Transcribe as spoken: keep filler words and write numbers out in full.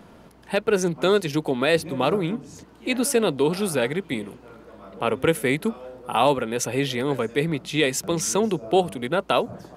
representantes do comércio do Maruim e do senador José Agripino. Para o prefeito, a obra nessa região vai permitir a expansão do Porto de Natal